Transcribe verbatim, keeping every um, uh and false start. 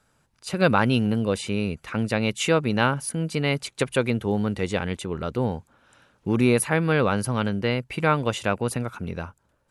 책을 많이 읽는 것이 당장의 취업이나 승진에 직접적인 도움은 되지 않을지 몰라도 우리의 삶을 완성하는 데 필요한 것이라고 생각합니다.